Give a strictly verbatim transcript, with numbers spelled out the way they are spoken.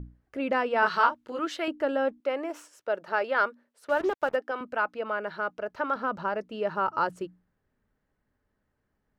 क्रीडायाः पुरुषैकल टेनिस् स्पर्धायां स्वर्णपदकं प्राप्यमानः प्रथमः भारतीयः आसीत्।